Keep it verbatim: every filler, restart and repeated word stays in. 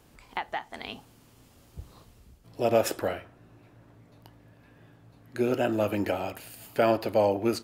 at Bethany. Let us pray. Good and loving God, fount of all wisdom,